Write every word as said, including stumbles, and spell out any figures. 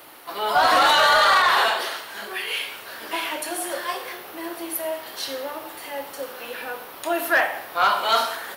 哎呀，就是 Melody said she wanted to be her boyfriend. 啊啊！